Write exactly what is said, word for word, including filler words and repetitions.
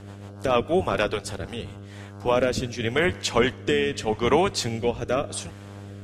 라고 말하던 사람이 부활하신 주님을 절대적으로 증거하다 순